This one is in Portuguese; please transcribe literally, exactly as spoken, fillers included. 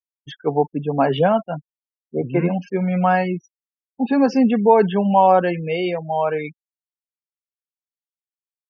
acho que eu vou pedir uma janta. Eu uhum. queria um filme mais... Um filme assim de boa, de uma hora e meia, uma hora e